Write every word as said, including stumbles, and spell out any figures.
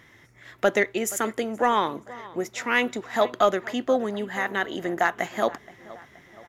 But there is something wrong with trying to help other people when you have not even got the help